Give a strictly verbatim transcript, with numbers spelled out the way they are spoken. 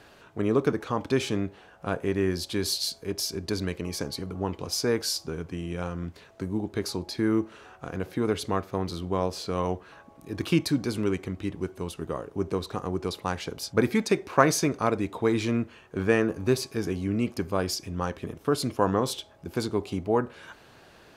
When you look at the competition, uh, it is just, it's, it doesn't make any sense. You have the OnePlus six, the, the, um, the Google Pixel two, uh, and a few other smartphones as well. So the Key two doesn't really compete with those regard, with those, with those flagships. But if you take pricing out of the equation, then this is a unique device in my opinion. First and foremost, the physical keyboard.